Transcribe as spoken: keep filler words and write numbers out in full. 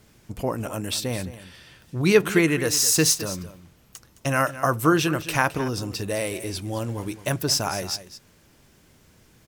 important to understand. We have created a system, and our, our version of capitalism today is one where we emphasize